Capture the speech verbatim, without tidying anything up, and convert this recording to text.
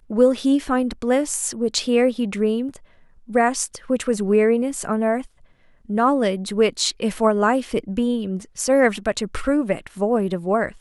Will he find bliss which here he dreamed, rest which was weariness on earth, knowledge which, if o'er life it beamed, served but to prove it void of worth?